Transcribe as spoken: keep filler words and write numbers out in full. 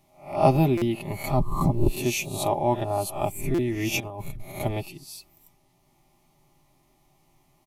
Other league and cup competitions are organized by three regional committees.